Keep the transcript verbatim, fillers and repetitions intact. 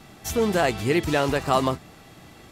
Aslında geri planda kalmak